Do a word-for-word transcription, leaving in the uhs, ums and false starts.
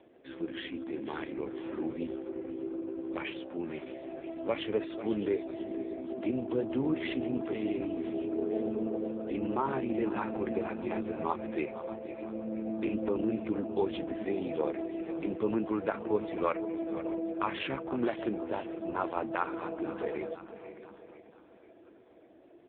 sfârșite marilor fluvii, v-aș spune, v-aș răspunde, din păduri și din prairii, din marile lacuri de la miază noapte, din pământul ojibveilor, din pământul dacoților, așa cum le-a cântat Navadaha cântăreț.